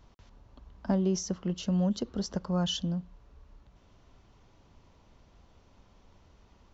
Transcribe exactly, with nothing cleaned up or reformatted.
алиса включи мультик простоквашино